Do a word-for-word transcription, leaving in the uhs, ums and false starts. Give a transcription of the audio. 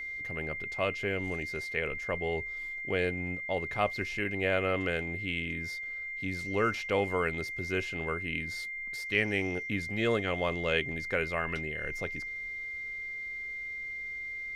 coming up to touch him, when he says stay out of trouble, when all the cops are shooting at him and he's he's lurched over in this position where he's standing, he's kneeling on one leg and he's got his arm in the air. It's like he's